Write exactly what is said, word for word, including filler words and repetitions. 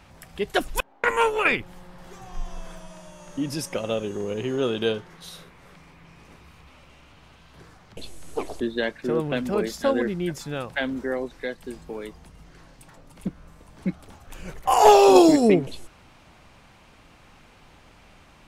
Get the f out of my way! He just got out of your way. He really did. There's actually tell him, what, tell, just tell him what he needs to know. Femme girls dressed as boys. Oh!